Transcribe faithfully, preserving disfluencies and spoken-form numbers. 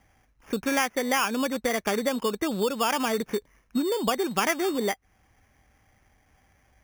சுற்றுலா செல்ல அனுமதி பெற கடிதம் கொடுத்து ஒரு வாரம் ஆயிடுச்சு, இன்னும் பதில் வரவே இல்லை.